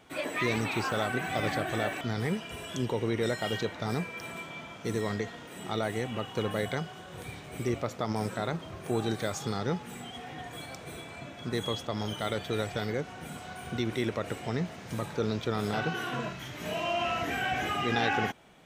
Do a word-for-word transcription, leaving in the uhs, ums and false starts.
ఇవన్నీ చూసారా అప్పుడు కథ చెప్పలేకపోతున్నాను. ఇంకొక వీడియోలో కథ చెప్తాను. ఇదిగోండి అలాగే భక్తులు బయట దీపస్తంభం కాడ పూజలు చేస్తున్నారు. దీపస్తంభం కాడ చూడటానికి దివిటీలు పట్టుకొని భక్తుల నుంచి ఉన్నారు. వినాయకుని